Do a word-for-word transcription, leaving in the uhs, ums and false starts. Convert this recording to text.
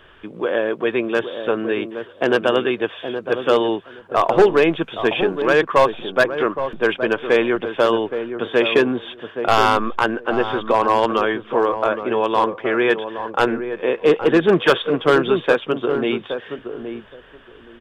uh, waiting lists and the inability to, f- to fill uh, a whole range of positions right across the spectrum. There's been a failure to fill positions, um, and, and this has gone on now for a, you know a long period. And it, it isn't just in terms of assessment that needs.